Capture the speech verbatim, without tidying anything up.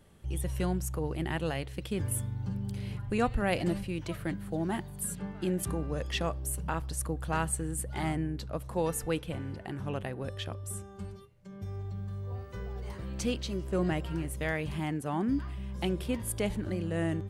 is a film school in Adelaide for kids. We operate in a few different formats: in-school workshops, after-school classes, and of course weekend and holiday workshops. Teaching filmmaking is very hands-on, and kids definitely learn